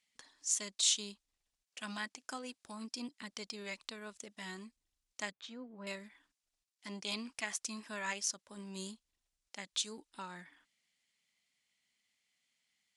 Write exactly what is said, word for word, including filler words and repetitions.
said she, dramatically pointing at the director of the band, that you were, and then casting her eyes upon me, that you are.